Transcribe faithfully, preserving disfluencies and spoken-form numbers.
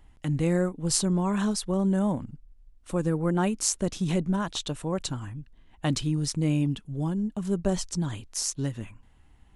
And there was Sir Marhaus well known, for there were knights that he had matched aforetime, and he was named one of the best knights living.